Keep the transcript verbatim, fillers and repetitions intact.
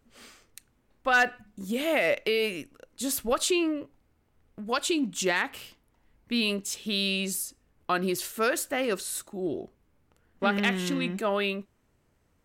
But yeah, it, just watching watching Jack being teased on his first day of school, like mm. actually going